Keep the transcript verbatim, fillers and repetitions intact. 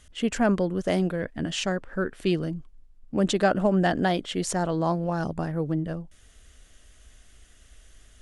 She trembled with anger and a sharp, hurt feeling. When she got home that night, she sat a long while by her window.